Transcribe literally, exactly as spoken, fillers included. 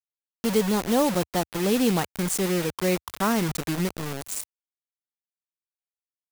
He did not know but that the lady might consider it a grave crime to be mittenless.